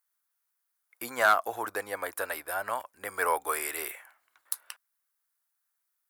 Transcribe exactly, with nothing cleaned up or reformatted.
inya ũhũrithanie maita na ithano nĩ mĩrongo ĩrĩ.